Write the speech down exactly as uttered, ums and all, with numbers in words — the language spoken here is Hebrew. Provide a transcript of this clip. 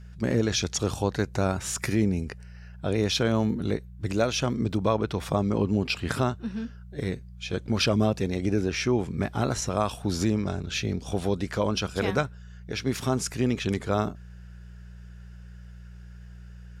מאלה שצריכות את הסקרינינג. הרי יש היום, בגלל שמדובר בתופעה מאוד מאוד שכיחה, mm-hmm. שכמו שאמרתי, אני אגיד את זה שוב, מעל עשרה אחוזים מהאנשים חוות דיכאון שאחרי כן. לידה, יש מבחן סקרינינג שנקרא